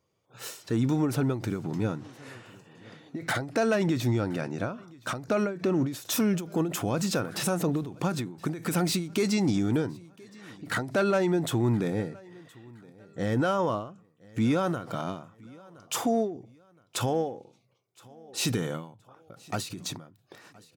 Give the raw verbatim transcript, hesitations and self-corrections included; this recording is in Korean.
자, 이 부분을 설명드려보면 강달러인 게 중요한 게 아니라 강달러일 때는 우리 수출 조건은 좋아지잖아요. 채산성도 높아지고. 근데 그 상식이 깨진 이유는 강달러이면 좋은데 엔화와 위안화가 초, 저 시대예요. 아시겠지만.